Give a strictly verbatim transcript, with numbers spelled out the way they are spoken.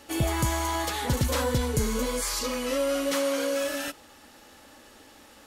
Yeah, I'm gonna miss you.